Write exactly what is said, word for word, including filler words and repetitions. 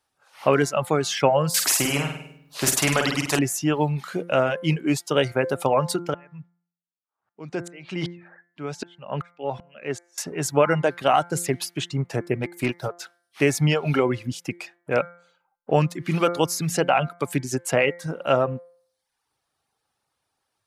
habe das einfach als Chance gesehen, das Thema Digitalisierung äh, in Österreich weiter voranzutreiben. Und tatsächlich, du hast es schon angesprochen, es, es war dann der Grad der Selbstbestimmtheit, der mir gefehlt hat. Der ist mir unglaublich wichtig. Ja. Und ich bin aber trotzdem sehr dankbar für diese Zeit, ähm,